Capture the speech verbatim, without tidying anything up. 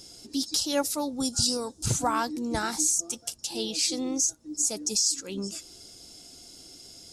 "Be careful with your prognostications," said the string.